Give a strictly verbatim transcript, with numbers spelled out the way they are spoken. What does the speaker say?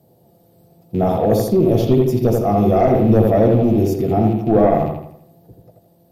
Nach Osten erstreckt sich das Areal in der Waldung des Grand Poix.